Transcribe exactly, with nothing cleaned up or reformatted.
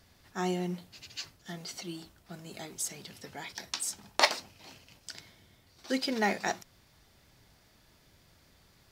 iron and three on the outside of the brackets. Looking now at